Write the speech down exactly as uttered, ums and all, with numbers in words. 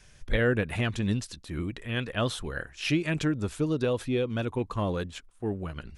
Paired at Hampton Institute and elsewhere, she entered the Philadelphia Medical College for Women.